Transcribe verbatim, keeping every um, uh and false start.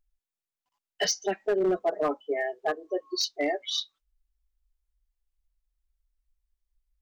Es tracta d'una parròquia d'hàbitat dispers.